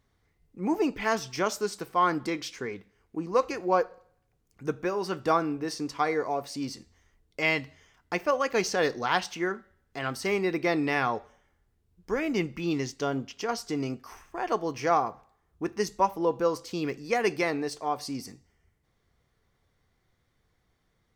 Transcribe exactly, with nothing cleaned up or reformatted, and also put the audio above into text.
Moving past just the Stefon Diggs trade, we look at what the Bills have done this entire offseason. And I felt like I said it last year, and I'm saying it again now. Brandon Beane has done just an incredible job with this Buffalo Bills team yet again this offseason.